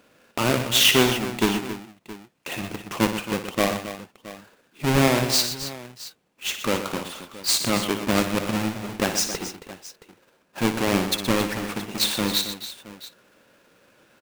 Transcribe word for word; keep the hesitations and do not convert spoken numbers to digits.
I'm sure you do, came the prompt reply. Your eyes, she broke off, startled by her own audacity, her glance wavering from his face.